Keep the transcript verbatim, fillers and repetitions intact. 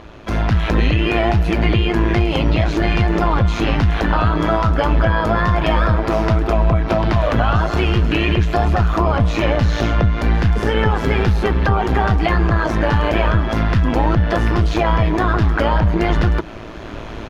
И эти длинные нежные ночи о многом говорят. Давай, давай, давай. А ты бери, что захочешь. Звезды все только для нас горят, будто случайно, как между